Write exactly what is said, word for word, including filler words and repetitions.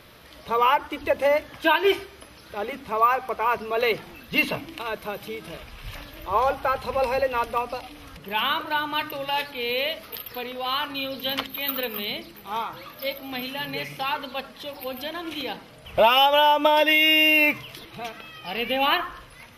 थवार कितने थे? चालीस। चालीस थवार पचास मले। जी सर। अच्छा ठीक है। और ता थबल है ले नाथ गाँव था ग्राम रामा टोला के परिवार नियोजन केंद्र में हाँ एक महिला ने सात बच्चों को जन्म दिया। राम राम मालिक। हाँ। अरे देवार